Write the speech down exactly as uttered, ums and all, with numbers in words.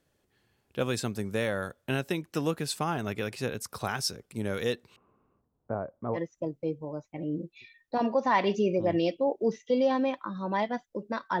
Definitely something there. And I think the look is fine. Like like you said, it's classic. You know, it... skill पे focus करेंगे तो हमको सारी चीजें करनी है तो उसके लिए हमें हमारे पास उतना